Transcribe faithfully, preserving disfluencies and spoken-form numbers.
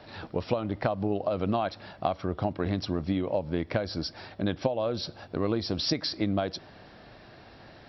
were flown to Kabul overnight after a comprehensive review of their cases, and it follows the release of six inmates.